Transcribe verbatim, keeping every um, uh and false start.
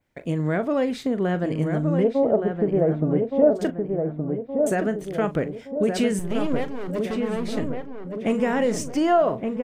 In Revelation eleven, in, in Revelation the middle eleven, of the tribulation, with just the seventh trumpet, which is the middle of the tribulation, and God is still. And